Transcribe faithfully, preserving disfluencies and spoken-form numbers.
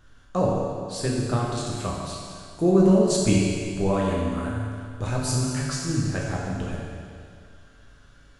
"Oh," said the Countess de France, "go with all speed, poor young man. Perhaps some accident had happened to him."